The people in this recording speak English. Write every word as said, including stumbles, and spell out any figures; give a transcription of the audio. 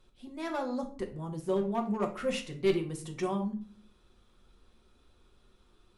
He never looked at one as though one were a Christian, did he, Mister John?"